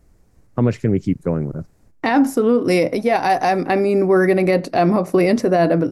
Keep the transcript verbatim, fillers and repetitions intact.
how much can we keep going with? Absolutely. Yeah, I, I, I mean, we're going to get um, hopefully into that a,